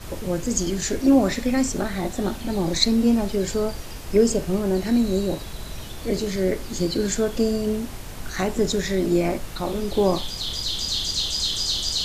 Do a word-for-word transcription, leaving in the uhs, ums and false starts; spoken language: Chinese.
我自己就是因为我是非常喜欢孩子嘛，那么我身边呢就是说有一些朋友呢，他们也有，呃，就是也就是说跟孩子就是也讨论过。